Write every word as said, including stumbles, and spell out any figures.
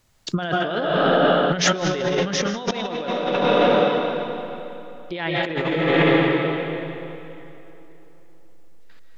semana toda, não chegou um dia, não chegou bem uma coisa. E é incrível.